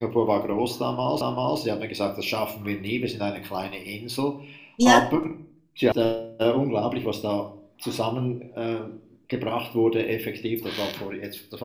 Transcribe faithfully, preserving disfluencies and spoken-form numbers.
Singapur war groß damals, damals. Sie haben gesagt, das schaffen wir nie, wir sind eine kleine Insel. Ja. Aber ja, äh, unglaublich, was da zusammengebracht äh, wurde, effektiv. Das war vor, jetzt, das